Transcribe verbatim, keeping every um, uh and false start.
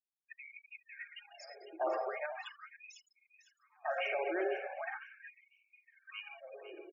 Our children